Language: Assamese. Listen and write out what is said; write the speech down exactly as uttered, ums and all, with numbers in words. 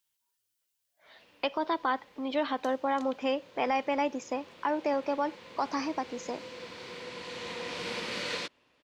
একোটা পাত নিজৰ হাতৰ পৰা মুঠেই পেলাই পেলাই দিছে আৰু তেওঁ কেৱল কথাহে পাতিছে।